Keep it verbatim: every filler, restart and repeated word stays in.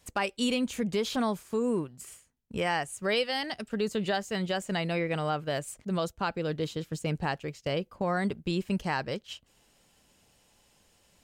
It's by eating traditional foods. Yes. Raven, producer Justin. Justin, I know you're going to love this. The most popular dishes for Saint Patrick's Day: corned beef and cabbage,